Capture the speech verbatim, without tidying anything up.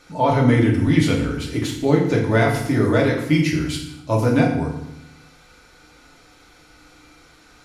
Automated reasoners exploit the graph-theoretic features of the network.